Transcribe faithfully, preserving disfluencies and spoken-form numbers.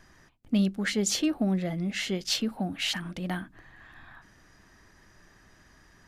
你不是欺哄人，是欺哄上帝的。